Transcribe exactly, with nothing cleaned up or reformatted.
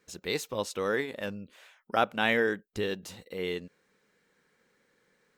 as a baseball story. And Rob Neyer did a